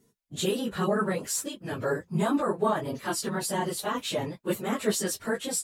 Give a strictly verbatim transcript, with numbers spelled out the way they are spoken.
J D Power ranks Sleep Number number one in customer satisfaction with mattresses purchased